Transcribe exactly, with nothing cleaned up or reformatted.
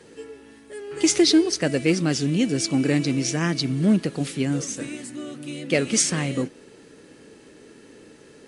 Que estejamos cada vez mais unidas com grande amizade e muita confiança. Quero que saibam